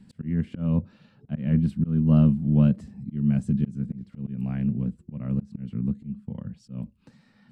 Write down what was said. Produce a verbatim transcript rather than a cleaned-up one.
for your show. I, I just really love what your message is. I think it's really in line with what our listeners are looking for. So